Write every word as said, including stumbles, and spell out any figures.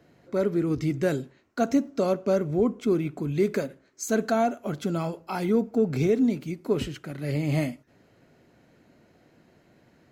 पर विरोधी दल कथित तौर पर वोट चोरी को लेकर सरकार और चुनाव आयोग को घेरने की कोशिश कर रहे हैं।